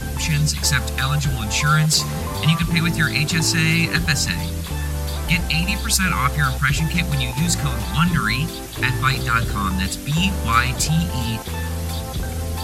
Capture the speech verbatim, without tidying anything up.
Options accept eligible insurance, and you can pay with your H S A F S A. Get eighty percent off your impression kit when you use code WONDERY at Byte dot com. That's B Y T E